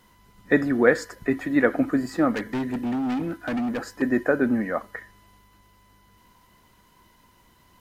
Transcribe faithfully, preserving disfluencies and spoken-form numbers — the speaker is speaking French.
Eddie West étudie la composition avec David Lewin à l'université d'État de New York.